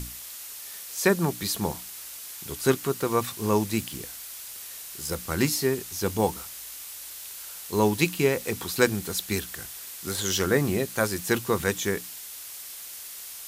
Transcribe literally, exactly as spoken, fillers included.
Седмо писмо до църквата в Лаодикия. Запали се за Бога. Лаодикия е последната спирка. За съжаление, тази църква вече